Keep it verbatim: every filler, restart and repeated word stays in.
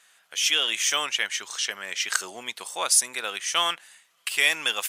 השיר הראשון שהם, שהם שחררו מתוכו, הסינגל הראשון, כן מרפא